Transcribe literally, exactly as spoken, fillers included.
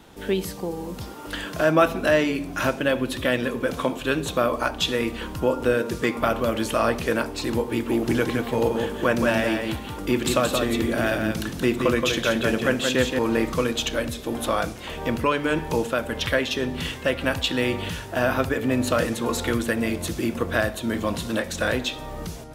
preschool? Um, I think they have been able to gain a little bit of confidence about actually what the, the big bad world is like, and actually what people will be looking for when they either decide to um, leave college to go and do an apprenticeship, or leave college to go into full-time employment or further education. They can actually uh, have a bit of an insight into what skills they need to be prepared to move on to the next stage.